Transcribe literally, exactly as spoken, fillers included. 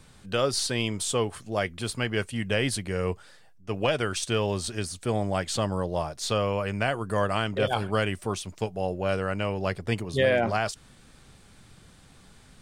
does seem so, like just maybe a few days ago, the weather still is, is feeling like summer a lot. So in that regard, I'm definitely yeah. ready for some football weather. I know, like, I think it was yeah. maybe last